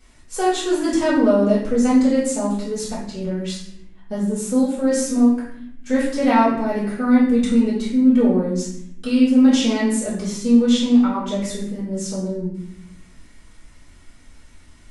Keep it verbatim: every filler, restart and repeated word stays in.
Such was the tableau that presented itself to the spectators, as the sulphurous smoke, drifted out by the current between the two doors, gave them a chance of distinguishing objects within the saloon.